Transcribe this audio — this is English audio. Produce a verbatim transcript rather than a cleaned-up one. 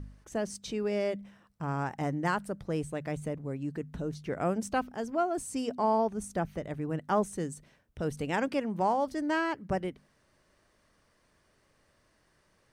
access to it. Uh, and that's a place, like I said, where you could post your own stuff as well as see all the stuff that everyone else is posting. I don't get involved in that, but it